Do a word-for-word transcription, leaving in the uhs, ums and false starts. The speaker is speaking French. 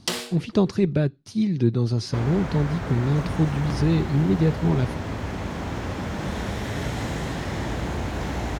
On fit entrer Bathilde dans un salon, tandis qu'on introduisait immédiatement la femme.